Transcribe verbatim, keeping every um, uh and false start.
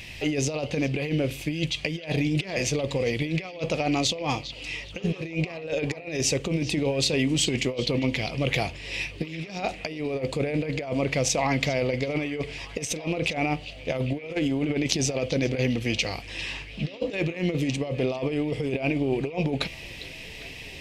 iyo Zlatan Ibrahimovic ayaa ringaha isla koray ringaha waa taqaanaan Soomaa cid ringaha garanaysa community-ga hoose ay u soo jawaabto marka marka ringaha ay wada koreen raga marka sacanka la garanayo isla markaana Aguero iyo waliba ninkii Zlatan Ibrahimovic ah Ibrahimovic baa bilaabay wuxuu yiri anigu dhawaan buu